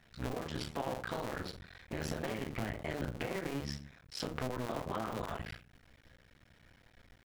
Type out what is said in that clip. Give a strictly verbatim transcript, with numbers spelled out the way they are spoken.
gorgeous fall colors. It's a native plant, and the berries support a lot of wildlife.